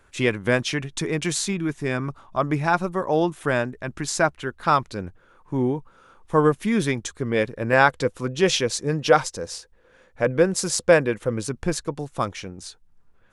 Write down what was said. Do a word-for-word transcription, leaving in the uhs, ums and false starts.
She had ventured to intercede with him on behalf of her old friend and preceptor Compton, who, for refusing to commit an act of flagitious injustice, had been suspended from his episcopal functions.